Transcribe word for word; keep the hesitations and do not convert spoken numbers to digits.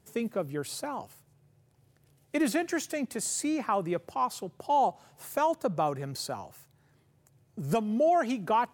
think of yourself. It is interesting to see how the Apostle Paul felt about himself. The more he got